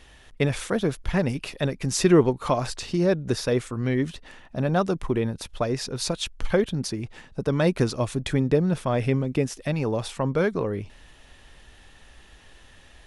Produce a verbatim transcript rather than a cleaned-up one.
In a fret of panic and at considerable cost, he had the safe removed and another put in its place of such potency that the makers offered to indemnify him against any loss from burglary.